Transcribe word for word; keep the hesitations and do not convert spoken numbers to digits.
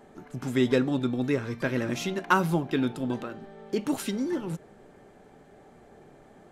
Vous pouvez également demander à réparer la machine avant qu'elle ne tombe en panne. Et pour finir,